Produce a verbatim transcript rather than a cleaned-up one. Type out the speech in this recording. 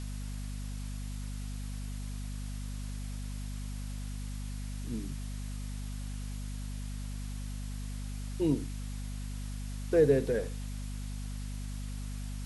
嗯嗯，对对对。